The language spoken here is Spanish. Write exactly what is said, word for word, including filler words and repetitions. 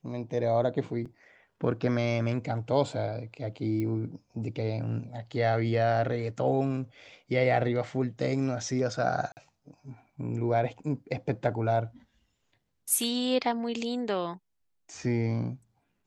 Me enteré ahora que fui, porque me, me encantó, o sea, que aquí, hu- de que mm, aquí había reggaetón y allá arriba full techno, así, o sea, un lugar es- espectacular. Sí, era muy lindo. Sí.